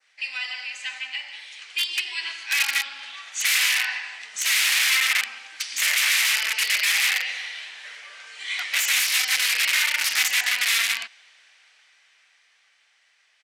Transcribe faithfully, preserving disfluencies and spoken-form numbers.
Niwala kayo sa akin at thank you po na um, sa sa sa talaga.